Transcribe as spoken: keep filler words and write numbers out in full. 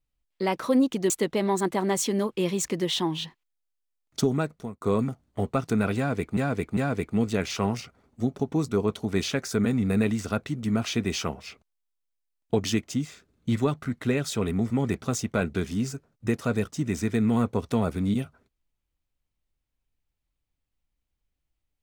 La chronique de paiements internationaux et risques de change. Tourmag point com, en partenariat avec N I A avec N I A avec Mondial Change, vous propose de retrouver chaque semaine une analyse rapide du marché des changes. Objectif, y voir plus clair sur les mouvements des principales devises, d'être averti des événements importants à venir,